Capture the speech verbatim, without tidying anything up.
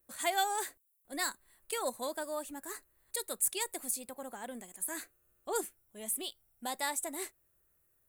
おはよう。なあ、今日放課後暇か？ちょっと付き合ってほしいところがあるんだけどさ。おう、おやすみ。また明日な。